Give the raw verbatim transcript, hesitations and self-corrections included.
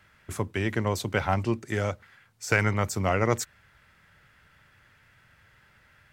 Die ÖVP genauso behandelt er seinen Nationalrats